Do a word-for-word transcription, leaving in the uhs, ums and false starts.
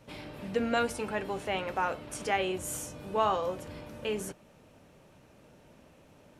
The most incredible thing about today's world is